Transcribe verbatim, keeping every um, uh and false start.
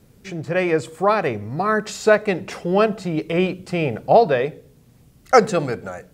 Today is Friday, March second, twenty eighteen, all day until midnight.